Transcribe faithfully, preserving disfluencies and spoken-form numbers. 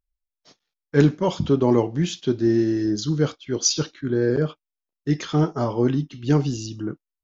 Elles portent dans leur buste des ouvertures circulaires, écrins à reliques bien visibles.